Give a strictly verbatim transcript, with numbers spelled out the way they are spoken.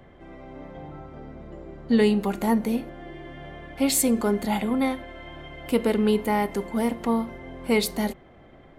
Lo importante es encontrar una que permita a tu cuerpo estar